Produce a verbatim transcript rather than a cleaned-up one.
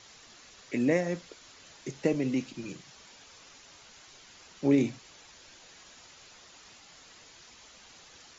اللاعب الثامن ليك مين وليه؟